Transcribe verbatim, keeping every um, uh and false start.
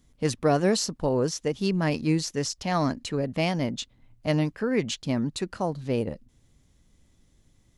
His brother supposed that he might use this talent to advantage and encouraged him to cultivate it.